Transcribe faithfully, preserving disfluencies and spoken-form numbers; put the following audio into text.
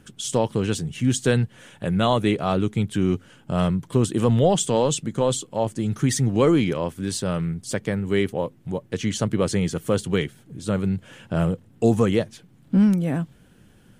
store closures in Houston, and now they are looking to um, close even more stores because of the increasing worry of this um, second wave, or well, actually some people are saying it's the first wave. It's not even uh, over yet. Mm, yeah.